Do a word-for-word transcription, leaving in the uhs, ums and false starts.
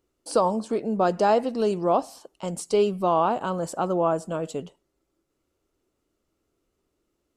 Songs written by David Lee Roth and Steve Vai unless otherwise noted.